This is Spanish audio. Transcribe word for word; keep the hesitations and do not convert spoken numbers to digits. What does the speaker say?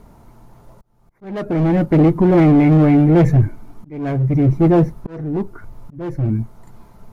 Fue la primera película en lengua inglesa de las dirigidas por Luc Besson.